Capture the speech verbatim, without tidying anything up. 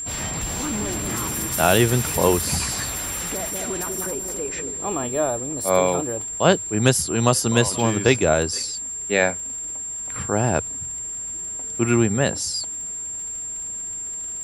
Not even close. Oh my god, we missed oh. three hundred. What? We missed. We must have missed oh, one of the big guys. Yeah. Crap. Who did we miss?